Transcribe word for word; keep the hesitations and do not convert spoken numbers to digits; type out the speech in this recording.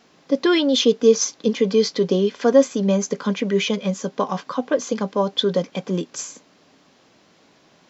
The two initiatives introduced today further cements the contribution and support of corporate Singapore to the athletes